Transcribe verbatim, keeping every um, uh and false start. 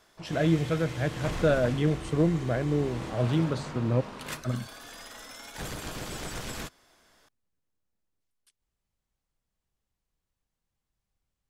مش لاي مسلسل في حياتي حتى جيم اوف ثرونز مع انه عظيم، بس اللي هو انا